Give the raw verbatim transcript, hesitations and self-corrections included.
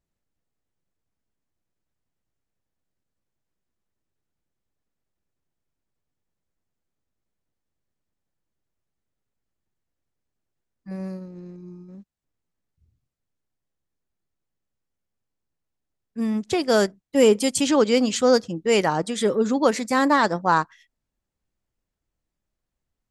嗯嗯，这个对，就其实我觉得你说的挺对的啊，就是呃如果是加拿大的话。